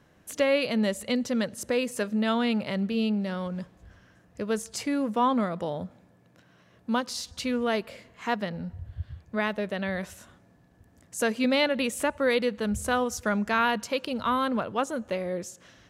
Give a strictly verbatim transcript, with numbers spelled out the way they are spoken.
Stay in this intimate space of knowing and being known. It was too vulnerable, much too like heaven rather than earth. So humanity separated themselves from God, taking on what wasn't theirs